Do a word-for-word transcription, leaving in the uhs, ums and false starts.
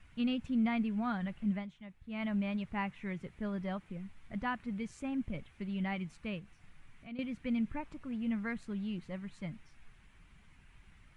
In eighteen ninety-one, a convention of piano manufacturers at Philadelphia adopted this same pitch for the United States, and it has been in practically universal use ever since.